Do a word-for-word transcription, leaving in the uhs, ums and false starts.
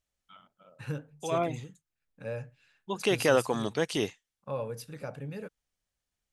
Você Uai, acredita? É, por que que ela é comum? simplesmente. Pra quê? Ó, vou te explicar. Primeiro.